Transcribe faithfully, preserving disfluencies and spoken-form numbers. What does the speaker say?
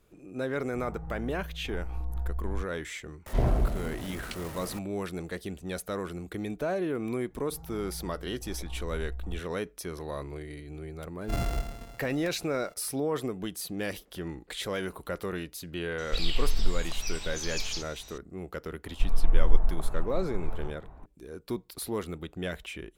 Наверное, надо помягче к окружающим, к их возможным каким-то неосторожным комментариям, ну и просто смотреть, если человек не желает тебе зла, ну и, ну и нормально. Конечно, сложно быть мягким к человеку, который тебе не просто говорит, что это азиатчина, а что, ну, который кричит тебе, а вот ты узкоглазый, например. Тут сложно быть мягче.